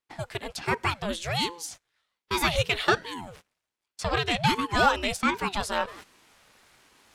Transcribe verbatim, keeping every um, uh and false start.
who could interpret those dreams. He's like, he can help you. So what did they do? They go and they send for Joseph.